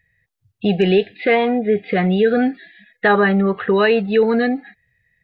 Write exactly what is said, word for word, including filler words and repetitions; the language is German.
Die Belegzellen sezernieren dabei nur Chloridionen,